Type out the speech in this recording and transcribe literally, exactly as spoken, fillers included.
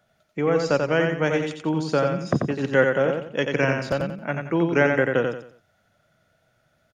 He was survived by his two sons, his daughter, a grandson, and two granddaughters.